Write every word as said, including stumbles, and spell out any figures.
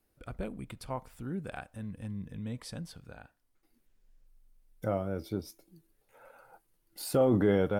I bet we could talk through that and, and, and make sense of that. Oh, that's just so good.